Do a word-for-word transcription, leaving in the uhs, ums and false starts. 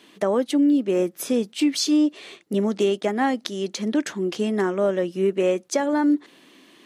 다오 중립의 체 줍시 니무데 갸나기 전도 총케 나로를 유베 짝람